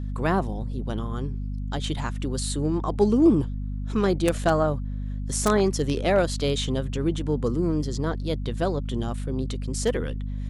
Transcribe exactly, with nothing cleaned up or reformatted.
Gravel, he went on. I should have to assume a balloon. My dear fellow, the science of the aerostation of dirigible balloons is not yet developed enough for me to consider it.